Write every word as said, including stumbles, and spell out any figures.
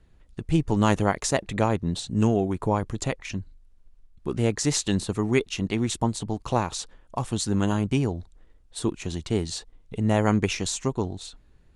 The people neither accept guidance nor require protection. But the existence of a rich and irresponsible class offers them an ideal, such as it is, in their ambitious struggles.